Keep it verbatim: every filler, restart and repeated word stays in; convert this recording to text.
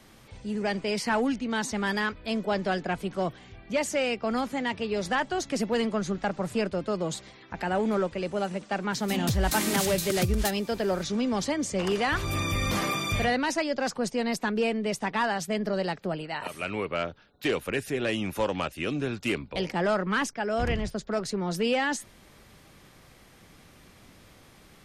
y durante esa última semana en cuanto al tráfico. Ya se conocen aquellos datos que se pueden consultar, por cierto, todos, a cada uno lo que le pueda afectar más o menos en la página web del Ayuntamiento. Te lo resumimos enseguida. Pero además hay otras cuestiones también destacadas dentro de la actualidad. Habla Nueva te ofrece la información del tiempo. El calor, más calor en estos próximos días.